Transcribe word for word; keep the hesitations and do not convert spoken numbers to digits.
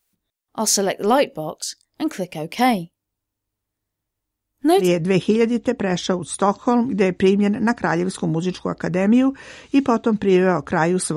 I'll select the lightbox and click OK. Prije dve hiljadite. prešao u Stockholm gdje je primljen na Kraljevsku muzičku akademiju i potom priveo kraju svoje